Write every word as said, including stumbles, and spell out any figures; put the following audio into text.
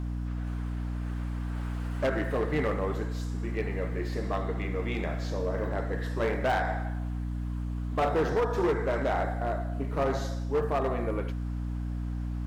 Every Filipino knows it's the beginning of the Simbang Gabi Novena, so I don't have to explain that. But there's more to it than that, uh, because we're following the liturgy.